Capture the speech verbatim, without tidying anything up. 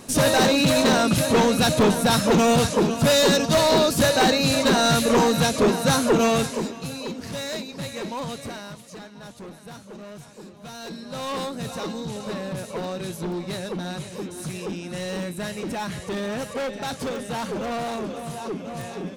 برینم روزت الزهرا فردوس برینم روزت الزهرا این خیمه ماتم جنت الزهرا والله تموم آرزوی من سینه زنی تحت قبة الزهرا